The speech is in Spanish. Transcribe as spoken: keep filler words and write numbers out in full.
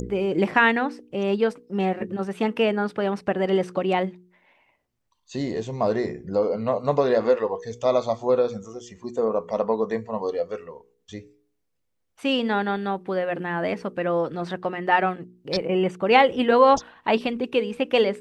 de, lejanos, eh, ellos me, nos decían que no nos podíamos perder el Escorial. Sí, eso es Madrid. Lo- no, no podrías verlo porque está a las afueras, entonces si fuiste para para poco tiempo no podrías verlo. Sí. Sí, no, no, no pude ver nada de eso, pero nos recomendaron el, el Escorial. Y luego hay gente que dice que el